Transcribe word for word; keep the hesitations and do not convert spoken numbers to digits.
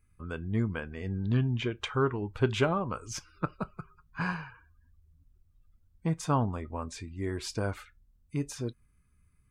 And then Newman in Ninja Turtle pajamas. It's only once a year, Steph. It's a